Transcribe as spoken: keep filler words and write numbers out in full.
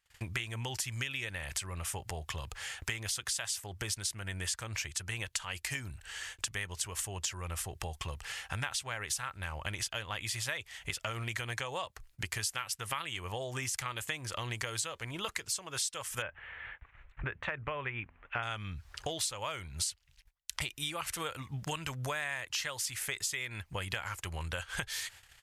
being a multi-millionaire to run a football club, being a successful businessman in this country, to being a tycoon to be able to afford to run a football club. And that's where it's at now. And it's like you say, it's only going to go up, because that's the value of all these kind of things, only goes up. And you look at some of the stuff that that Ted Boehly um, also owns. You have to wonder where Chelsea fits in. Well, you don't have to wonder.